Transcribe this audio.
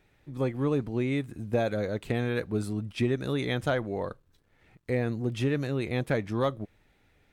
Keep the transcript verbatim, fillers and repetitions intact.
like really believed that a, a candidate was legitimately anti-war and legitimately anti-drug,